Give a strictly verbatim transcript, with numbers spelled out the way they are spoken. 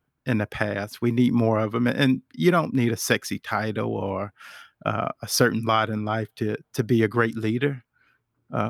in the past. We need more of them, and you don't need a sexy title or uh, a certain lot in life to to be a great leader. Uh,